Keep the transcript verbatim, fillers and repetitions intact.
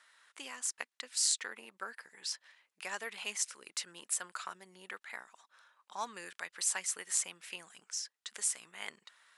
The aspect of sturdy burghers, gathered hastily to meet some common need or peril, all moved by precisely the same feelings, to the same end.